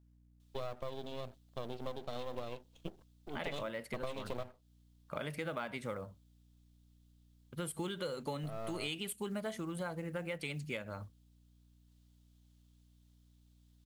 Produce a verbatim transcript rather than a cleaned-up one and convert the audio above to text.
यहाँ पर ही नहीं है, कॉलेज में भी कहीं में जाए। अरे कॉलेज के तो छोड़ो, कॉलेज की तो बात ही छोड़ो। तो स्कूल तो कौन, तू एक ही स्कूल में था शुरू से आखिरी तक या चेंज किया था?